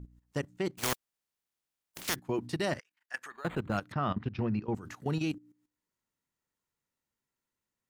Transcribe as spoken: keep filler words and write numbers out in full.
that fit your quote today at progressive dot com to join the over twenty-eight